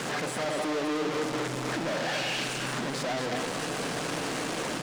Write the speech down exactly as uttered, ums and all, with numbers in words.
كفرت يمين.